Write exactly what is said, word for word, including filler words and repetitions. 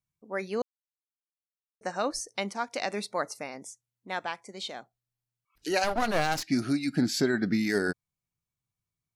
where you the hosts and talk to other sports fans. Now back to the show. Yeah, I wanted to ask you who you consider to be your